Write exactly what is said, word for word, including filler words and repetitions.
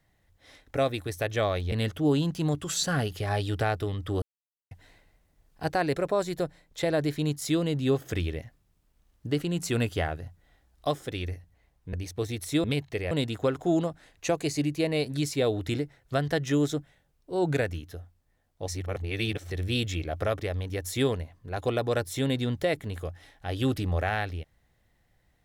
Provi questa gioia e nel tuo intimo tu sai che hai aiutato un tuo. A tale proposito c'è la definizione di offrire. Definizione chiave. Offrire. La disposizione mettere a di qualcuno ciò che si ritiene gli sia utile, vantaggioso o gradito. O si preferire servigi, la propria mediazione, la collaborazione di un tecnico, aiuti morali.